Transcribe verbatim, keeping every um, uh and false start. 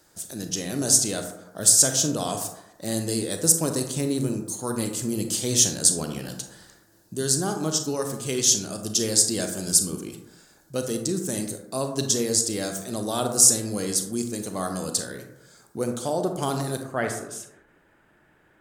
and the J M S D F are sectioned off, and they at this point they can't even coordinate communication as one unit. There's not much glorification of the J S D F in this movie, but they do think of the J S D F in a lot of the same ways we think of our military. When called upon in a crisis,